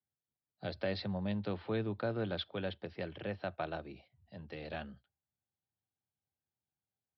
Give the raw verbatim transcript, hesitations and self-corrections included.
Hasta ese momento fue educado en la Escuela Especial Reza Pahlaví, en Teherán.